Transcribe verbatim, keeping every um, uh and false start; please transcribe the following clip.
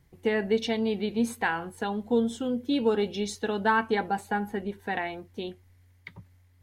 A decenni di distanza, un consuntivo registrò dati abbastanza differenti.